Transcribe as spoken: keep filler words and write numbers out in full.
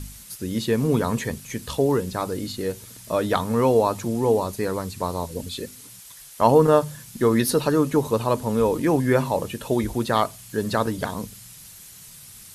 死一些牧羊犬去偷人家的一些呃羊肉啊、猪肉啊这些乱七八糟的东西。然后呢，有一次他就就和他的朋友又约好了去偷一户家人家的羊。